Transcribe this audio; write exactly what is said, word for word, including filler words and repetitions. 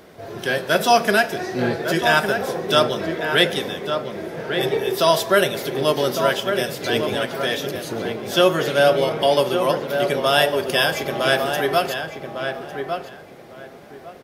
Okay, that's all connected mm. to Athens, Dublin, Reykjavik, Dublin. It's all spreading. It's the global insurrection against banking occupation. Silver is available all over the world. You can buy it with cash. You can buy it for three bucks. You can buy it for three bucks.